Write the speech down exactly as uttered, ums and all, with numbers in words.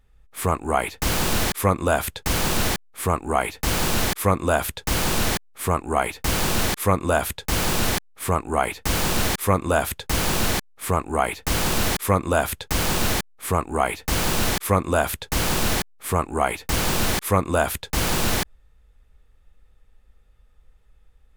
front right, front left, front right, front left, front right, front left, front right, front left, front right, front left, front right, front left, front right, front left.